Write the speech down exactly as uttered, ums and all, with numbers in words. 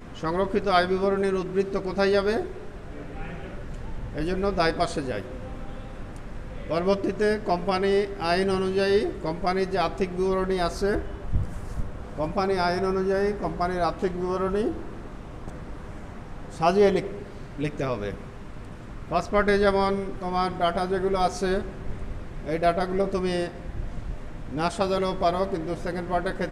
সংরক্ষিত আয় বিবরণীর উদ্বৃত্ত কোথায় যাবে? এই জন্য দায় পাশে যায়। পরবর্তীতে কোম্পানি আইন অনুযায়ী কোম্পানির যে আর্থিক বিবরণী আছে, কোম্পানি আইন অনুযায়ী কোম্পানির আর্থিক বিবরণী সাজিয়ে লিখতে হবে। ফার্স্ট পার্টে যেমন তোমার ডাটা যেগুলো আছে এই ডাটাগুলো তুমি না সাজালেও পারো, কিন্তু সেকেন্ড পার্টের ক্ষেত্রে